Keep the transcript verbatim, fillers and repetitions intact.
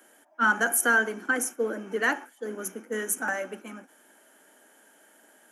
Um, that started in high school, and it actually was because I became a